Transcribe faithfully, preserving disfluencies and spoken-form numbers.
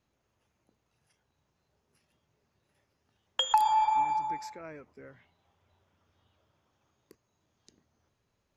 There's a big sky up there.